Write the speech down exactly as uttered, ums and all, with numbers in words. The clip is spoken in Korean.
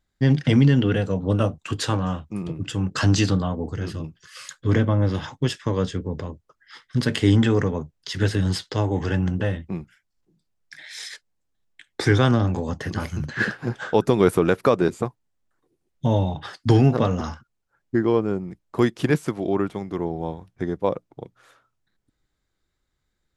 에미넴 에미넴 노래가 워낙 좋잖아. 음, 좀 간지도 나고 음, 그래서 음. 노래방에서 하고 싶어가지고 막 혼자 개인적으로 막 집에서 연습도 하고 그랬는데 음. 불가능한 것 같아 나는. 어떤 거였어? 랩 가드였어? 어 너무 빨라. 그거는 거의 기네스북 오를 정도로 막 되게 빠, 뭐